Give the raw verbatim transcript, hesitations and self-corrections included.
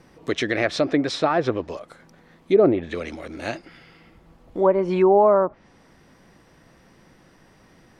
But you're going to have something the size of a book. You don't need to do any more than that. What is your